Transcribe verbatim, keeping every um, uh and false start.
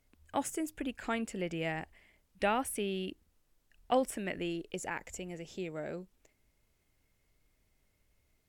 Austen's pretty kind to Lydia. Darcy ultimately is acting as a hero.